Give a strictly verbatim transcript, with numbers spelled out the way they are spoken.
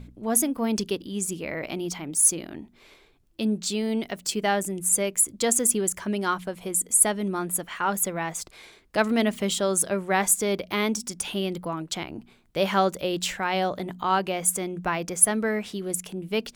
wasn't going to get easier anytime soon. In June of two thousand six, just as he was coming off of his seven months of house arrest, government officials arrested and detained Guangcheng. They held a trial in August, and by December, he was convicted